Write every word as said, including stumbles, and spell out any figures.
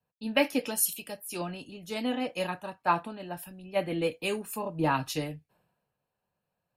In vecchie classificazioni il genere era trattato nella famiglia delle Euforbiacee.